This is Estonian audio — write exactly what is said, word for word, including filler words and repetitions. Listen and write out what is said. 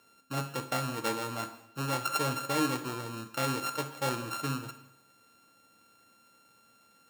mõttepännidega oma igast joont välja tuua ning täies kokkuhoidnud kindlust.